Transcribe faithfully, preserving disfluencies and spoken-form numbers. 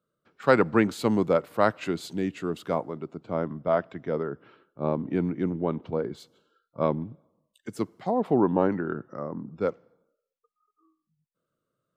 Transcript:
try to bring some of that fractious nature of Scotland at the time back together um, in, in one place. Um, it's a powerful reminder um, that